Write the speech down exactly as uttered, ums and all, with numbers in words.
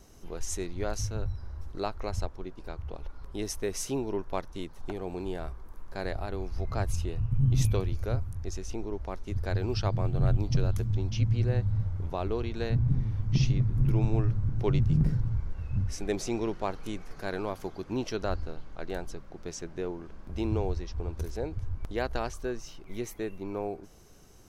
serioasă la clasa politică actuală. Este singurul partid din România care are o vocație istorică, este singurul partid care nu și-a abandonat niciodată principiile, valorile și drumul politic. Suntem singurul partid care nu a făcut niciodată alianță cu P S D-ul din nouăzeci până în prezent. Iată, astăzi este din nou